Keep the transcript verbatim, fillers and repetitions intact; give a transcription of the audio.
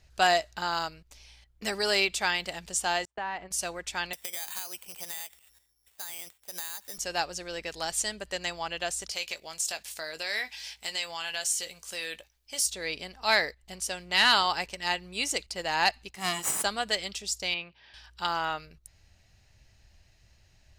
but um, they're really trying to emphasize that, and so we're trying to figure out how we can connect science to math, and so that was a really good lesson. But then they wanted us to take it one step further, and they wanted us to include history and art, and so now I can add music to that because some of the interesting um,